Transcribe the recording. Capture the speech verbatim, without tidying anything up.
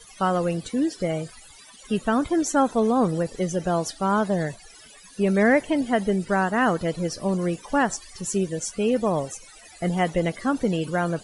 Following Tuesday, he found himself alone with Isabel's father. The American had been brought out at his own request to see the stables, and had been accompanied round the